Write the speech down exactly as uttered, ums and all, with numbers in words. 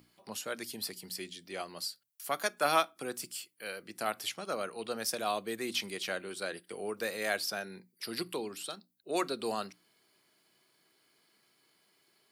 Atmosferde kimse kimseyi ciddiye almaz. Fakat daha pratik e, bir tartışma da var. O da mesela A B D için geçerli özellikle. Orada eğer sen çocuk doğurursan orada doğan